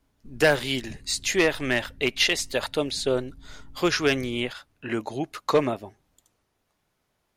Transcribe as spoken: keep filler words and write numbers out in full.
Daryl Stuermer et Chester Thompson rejoignirent le groupe comme avant.